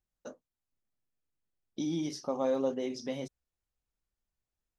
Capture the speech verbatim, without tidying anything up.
Isso, com a Viola Davis bem recente.